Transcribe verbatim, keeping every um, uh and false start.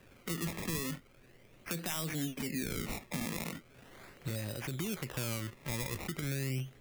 It was true. For thousands of years. Yeah, it's a beautiful poem about the Super Moon